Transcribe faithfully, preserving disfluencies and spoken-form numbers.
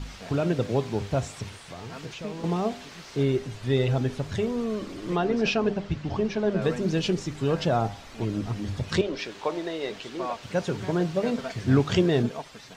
כולם מדברות באותה שפה, אפשר לומר, והמפתחים מעלים לשם את הפיתוחים שלהם, ובעצם זה שהם ספריות שהמפתחים של כל מיני כלים, אפליקציות וכל מיני דברים, לוקחים מהם